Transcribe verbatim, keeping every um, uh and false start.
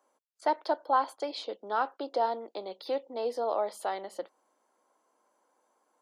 Septoplasty should not be done in acute nasal or sinus infection.